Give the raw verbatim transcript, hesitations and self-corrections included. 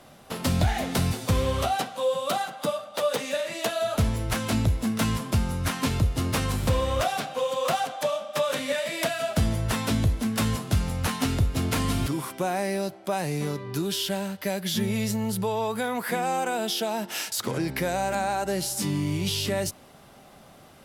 Поет, поет душа, как жизнь с Богом хороша, сколько радости и счастья.